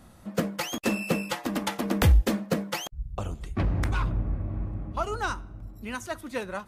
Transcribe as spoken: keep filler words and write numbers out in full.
అరుంది అరుణా నేను అసలు ఎక్స్పెక్ట్ చేయలేదురా